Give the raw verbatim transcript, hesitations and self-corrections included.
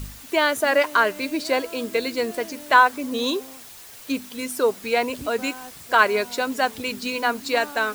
तें आसा रे आर्टिफिशियल इंटेलिजन्साची तांक न्ही? कितली सोंपी आनी अदीक कार्यक्षम जातली जीण आमची आतां.